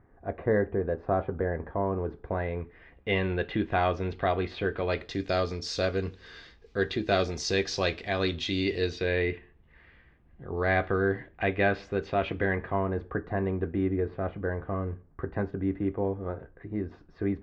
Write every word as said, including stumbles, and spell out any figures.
a character that Sacha Baron Cohen was playing in the two thousands, probably circa like two thousand seven or two thousand six. Like Ali G is a rapper, I guess, that Sacha Baron Cohen is pretending to be, because Sacha Baron Cohen pretends to be people. Uh, he's so he's